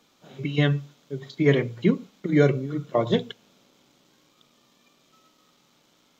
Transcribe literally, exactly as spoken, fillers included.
I B M WebSphere M Q to your Mule project.